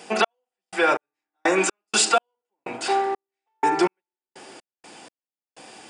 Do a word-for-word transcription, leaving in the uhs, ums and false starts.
und auf, ich werde einsam zu Staub, und wenn du